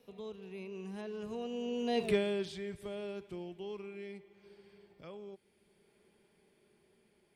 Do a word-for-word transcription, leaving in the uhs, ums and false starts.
ضر هل هن كاشفات ضره أو